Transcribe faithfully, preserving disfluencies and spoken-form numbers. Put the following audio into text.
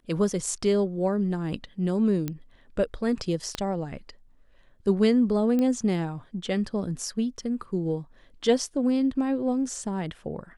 It was a still, warm night, no moon, but plenty of starlight. The wind blowing as now, gentle and sweet and cool, just the wind my lungs sighed for.